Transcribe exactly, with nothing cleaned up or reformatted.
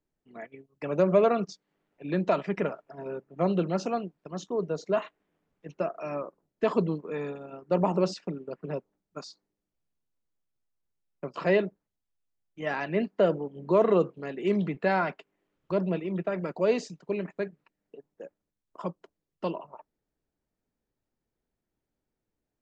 يعني جمدان فالورانت، اللي انت على فكره آه، بفاندل مثلا انت ماسكه ده سلاح، انت آه، تاخد آه، ضربه واحده بس في ال- في الهيد بس. انت متخيل؟ يعني انت بمجرد ما الايم بتاعك، مجرد ما الايم بتاعك بقى كويس، انت كل اللي محتاج خط طلقه واحده.